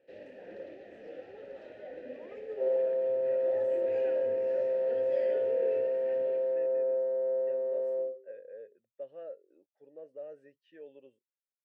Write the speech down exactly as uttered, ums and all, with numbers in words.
Yani nasıl, eee, daha kurnaz, daha zeki oluruz